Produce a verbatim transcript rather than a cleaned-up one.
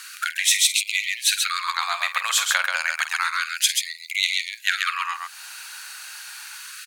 Di sisi kiri selalu mengalami penusukan dari penyerangan sisi kiri yang menurun.